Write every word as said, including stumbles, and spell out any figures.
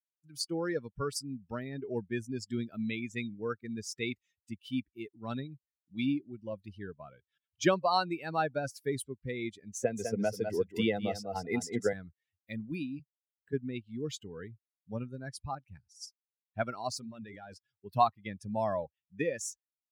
story of a person, brand, or business doing amazing work in the state to keep it running, we would love to hear about it. Jump on the M I Best Facebook page and send, send us a message, us a message or D M, or D M us on, on Instagram, Instagram, and we could make your story one of the next podcasts. Have an awesome Monday, guys. We'll talk again tomorrow. This